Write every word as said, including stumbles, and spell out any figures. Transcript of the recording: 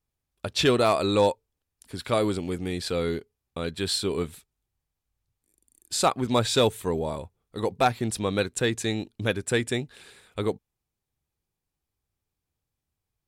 I chilled out a lot because Kai wasn't with me, so I just sort of sat with myself for a while. I got back into my meditating, meditating. I got